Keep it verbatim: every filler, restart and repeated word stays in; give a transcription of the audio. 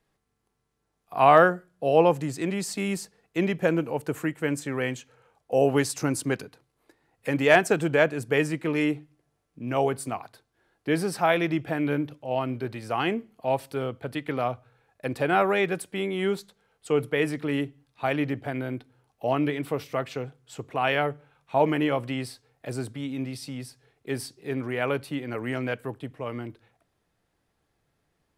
are all of these indices, independent of the frequency range, always transmitted? And the answer to that is basically no, it's not. This is highly dependent on the design of the particular antenna array that's being used. So it's basically highly dependent on the infrastructure supplier, how many of these S S B indices is in reality in a real network deployment